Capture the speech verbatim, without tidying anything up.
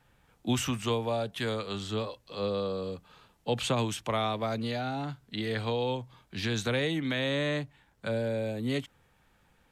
usudzovať z e, obsahu správania jeho, že zrejme e, niečo